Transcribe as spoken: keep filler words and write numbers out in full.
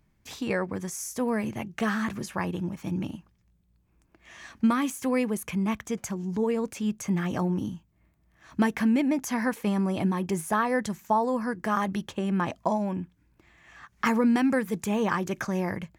Here were the story that God was writing within me. My story was connected to loyalty to Naomi. My commitment to her family and my desire to follow her God became my own. I remember the day I declared,